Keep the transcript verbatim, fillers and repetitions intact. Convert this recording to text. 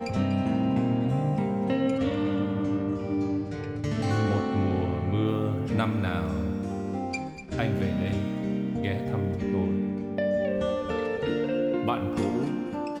Một mùa mưa năm nào anh về đây ghé thăm tôi. Bạn cũ